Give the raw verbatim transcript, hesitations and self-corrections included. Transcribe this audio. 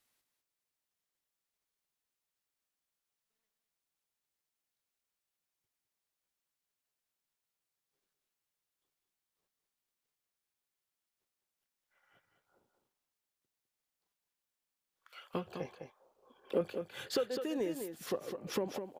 Okay. Okay. Okay. So the, so thing, the thing is, is from from, from